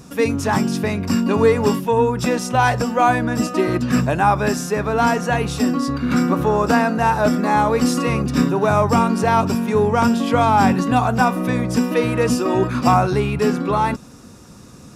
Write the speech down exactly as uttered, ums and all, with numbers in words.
Think tanks think that we will fall just like the Romans did, and other civilizations before them that have now extinct. The well runs out, the fuel runs dry, there's not enough food to feed us all, our leaders blind.